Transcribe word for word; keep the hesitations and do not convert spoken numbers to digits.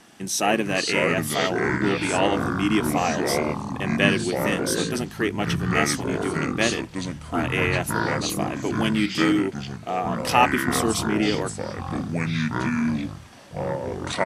Inside of that A A F file will be all of the media files embedded within, so it doesn't create much of a mess when you do an embedded uh, A A F or Webify. But when you do uh, copy from source media or